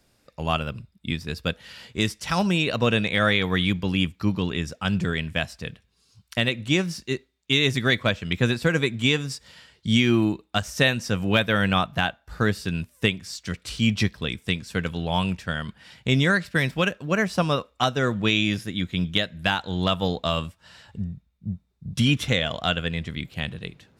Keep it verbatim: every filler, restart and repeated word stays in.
a lot of them use this, but is tell me about an area where you believe Google is underinvested. And it gives, it, it is a great question because it sort of, it gives you a sense of whether or not that person thinks strategically, thinks sort of long-term. In your experience, what what are some of other ways that you can get that level of detail out of an interview candidate?